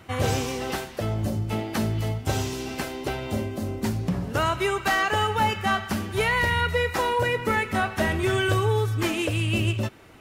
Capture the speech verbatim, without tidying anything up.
Love you better wake up, yeah, before we break up and you lose me.